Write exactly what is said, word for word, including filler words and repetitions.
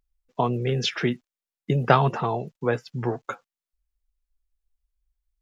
on Main Street in downtown Westbrook.